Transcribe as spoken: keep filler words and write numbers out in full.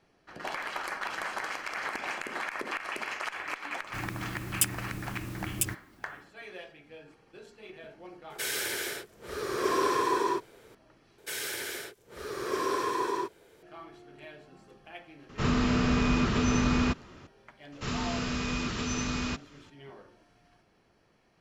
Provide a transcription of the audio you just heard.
say that because this state has one Congress. Congressman has is the backing of the and the power through seniority.